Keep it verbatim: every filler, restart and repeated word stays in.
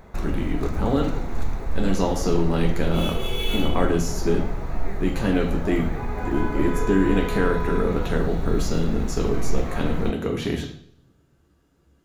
pretty repellent. And there's also like uh, you know artists that they kind of they it's they're in a character of a terrible person, and so it's like kind of a negotiation.